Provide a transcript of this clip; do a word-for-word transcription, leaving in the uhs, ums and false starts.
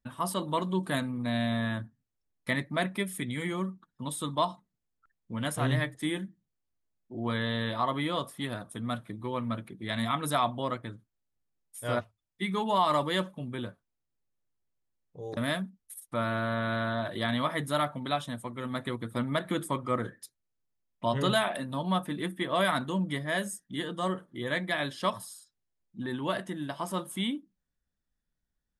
حصل برضو كان آه، كانت مركب في نيويورك في نص البحر، وناس عليها امم. كتير، وعربيات فيها في المركب، جوه المركب يعني عاملة زي عبارة كده. ففي اه. جوه عربية بقنبلة. اوه. تمام. ف يعني واحد زرع قنبلة عشان يفجر المركب وكده، فالمركب اتفجرت. امم. فطلع ان هما في الاف بي اي عندهم جهاز يقدر يرجع الشخص للوقت اللي حصل فيه،